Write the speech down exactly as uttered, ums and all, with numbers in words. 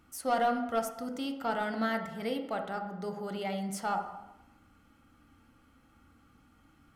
स्वरम प्रस्तुतीकरणमा धेरै पटक दोहोर्याइन्छ।